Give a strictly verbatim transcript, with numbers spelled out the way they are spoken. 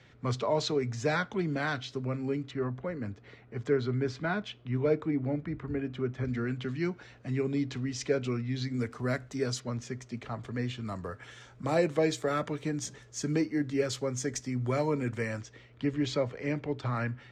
must also exactly match the one linked to your appointment. If there's a mismatch, you likely won't be permitted to attend your interview, and you'll need to reschedule using the correct D S one sixty confirmation number. My advice for applicants, submit your D S one sixty well in advance, give yourself ample time,